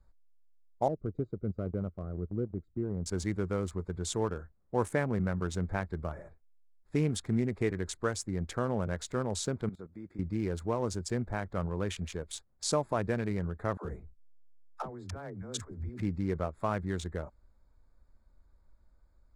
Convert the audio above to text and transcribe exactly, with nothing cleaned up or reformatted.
All participants identify with lived experience as either those with the disorder, or family members impacted by it. Themes communicated express the internal and external symptoms of B P D as well as its impact on relationships, self-identity and recovery. I was diagnosed with B P D about five years ago.